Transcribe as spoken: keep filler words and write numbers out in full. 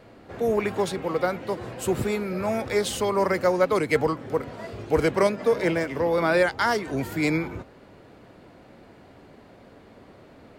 Públicos y por lo tanto su fin no es solo recaudatorio, que por, por, por de pronto en el robo de madera hay un fin